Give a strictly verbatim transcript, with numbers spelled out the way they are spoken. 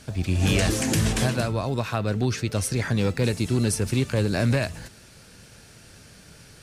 هذا وأوضح بربوش في تصريح لوكالة تونس أفريقيا للأنباء